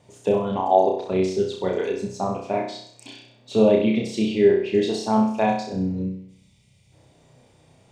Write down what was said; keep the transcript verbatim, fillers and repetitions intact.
fill in all the places where there isn't sound effects. So like you can see here, here's a sound effects, and